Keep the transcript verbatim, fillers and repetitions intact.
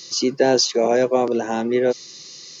دستگاه‌های قابل حملی را